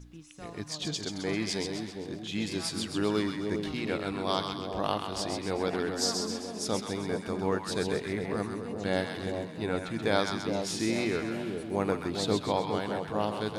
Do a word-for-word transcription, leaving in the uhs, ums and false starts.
It's just amazing that Jesus is really the key to unlocking prophecy. You know, whether it's something that the Lord said to Abram back in, you know, two thousand B C, or one of the so-called minor prophets